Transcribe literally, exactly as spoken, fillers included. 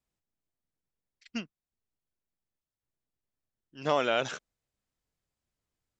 No, la verdad.